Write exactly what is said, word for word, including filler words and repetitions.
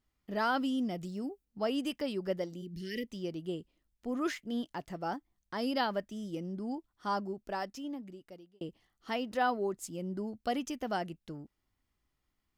ರಾವಿ ನದಿಯು ವೈದಿಕ ಯುಗದಲ್ಲಿ ಭಾರತೀಯರಿಗೆ ಪುರುಷ್ಣಿ ಅಥವಾ ಐರಾವತಿ ಎಂದೂ ಹಾಗೂ ಪ್ರಾಚೀನ ಗ್ರೀಕರಿಗೆ ಹೈಡ್ರಾವೋಟ್ಸ್ ಎಂದೂ ಪರಿಚಿತವಾಗಿತ್ತು.